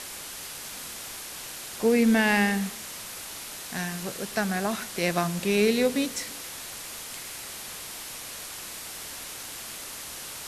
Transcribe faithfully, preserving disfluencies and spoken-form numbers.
kui me võtame lahti evangeeliumid,